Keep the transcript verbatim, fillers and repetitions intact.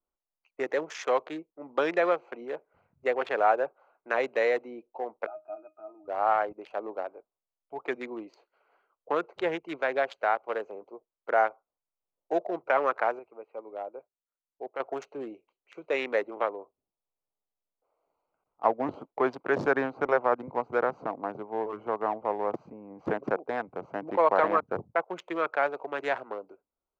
Tem até um choque, um banho de água fria, de água gelada, na ideia de comprar casa para alugar e deixar alugada. Por que eu digo isso? Quanto que a gente vai gastar, por exemplo, para ou comprar uma casa que vai ser alugada, ou para construir? Chuta aí, em média, um valor. Algumas coisas precisariam ser levadas em consideração, mas eu vou jogar um valor assim, cento e setenta, cento e quarenta. Vou colocar uma para construir uma casa como a de Armando.